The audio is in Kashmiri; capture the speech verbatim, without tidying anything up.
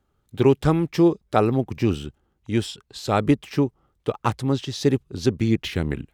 دھروتھم چھُ تالمُک جُز یُس ثابت چھُ تہٕ اتھ منٛز چھِ صرف زٕ بیٹ شٲمِل۔